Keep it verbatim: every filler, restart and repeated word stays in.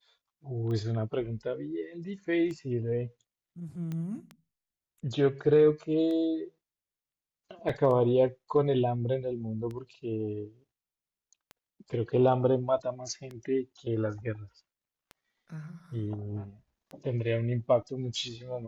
Uy, es una pregunta bien difícil, ¿eh? Ujú. Yo creo que acabaría con el hambre en el mundo porque creo que el hambre mata más gente que las guerras y Ah, tendría un impacto muchísimo